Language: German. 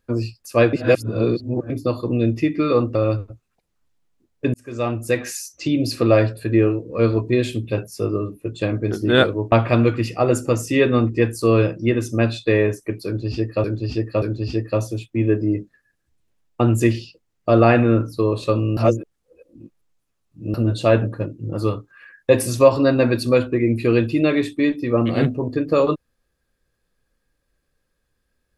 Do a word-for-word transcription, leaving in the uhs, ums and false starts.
Also ich zwei Playoffs, äh, nur ging's noch um den Titel und äh, insgesamt sechs Teams vielleicht für die europäischen Plätze, also für Champions League, ja. Europa. Da kann wirklich alles passieren und jetzt so jedes Matchday, es gibt irgendwelche krasse, irgendwelche krasse, irgendwelche krasse Spiele, die an sich alleine so schon entscheiden könnten. Also letztes Wochenende haben wir zum Beispiel gegen Fiorentina gespielt, die waren mhm. einen Punkt hinter uns.